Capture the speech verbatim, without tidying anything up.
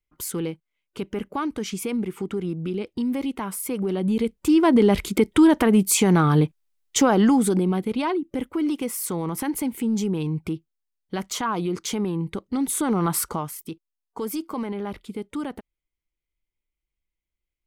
capsule, che per quanto ci sembri futuribile, in verità segue la direttiva dell'architettura tradizionale, cioè l'uso dei materiali per quelli che sono, senza infingimenti. L'acciaio e il cemento non sono nascosti, così come nell'architettura tradizionale.